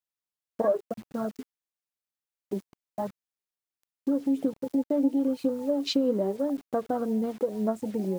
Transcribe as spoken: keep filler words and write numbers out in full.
Yok işte bu gelişimden şeylerden bakalım nerede nasıl biliyor.